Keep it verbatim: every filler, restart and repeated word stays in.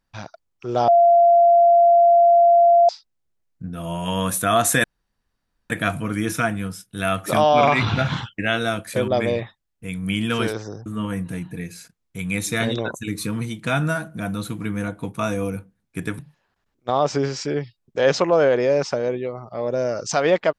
La No, estaba cerca por diez años. La opción correcta ah, era la es opción la B, B. en Sí, sí. mil novecientos noventa y tres. En ese año la Bueno, selección mexicana ganó su primera Copa de Oro. ¿Qué te... no, sí, sí, sí. De eso lo debería de saber yo. Ahora, sabía que